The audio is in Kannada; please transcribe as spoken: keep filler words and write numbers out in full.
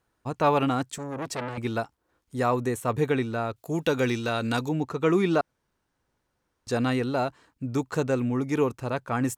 ವಾತಾವರಣ ಚೂರೂ ಚೆನ್ನಾಗಿಲ್ಲ. ಯಾವ್ದೇ ಸಭೆಗಳಿಲ್ಲ, ಕೂಟಗಳಿಲ್ಲ, ನಗುಮುಖಗಳೂ ಇಲ್ಲ. ಜನ ಎಲ್ಲ ದುಃಖದಲ್ಲ್ ಮುಳ್ಗಿರೋರ್ ಥರ ಕಾಣಿಸ್ತಾರೆ.